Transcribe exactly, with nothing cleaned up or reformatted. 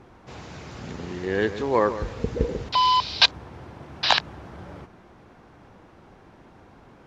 Get to work.